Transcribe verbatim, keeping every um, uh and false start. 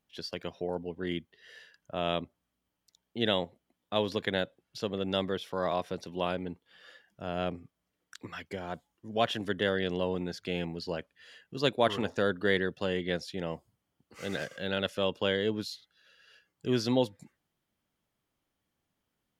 just like a horrible read. Um, you know, I was looking at some of the numbers for our offensive linemen. Um, my God, watching Verdarian Lowe in this game was like it was like watching a third grader play against, you know, an an N F L player. It was it was the most